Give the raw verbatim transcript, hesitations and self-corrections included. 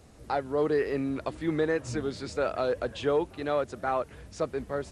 I wrote it in a few minutes. It was just a, a, a joke, you know. It's about something personal.